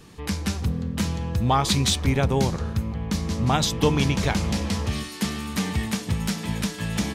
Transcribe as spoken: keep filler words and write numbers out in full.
Más inspirador, más dominicano.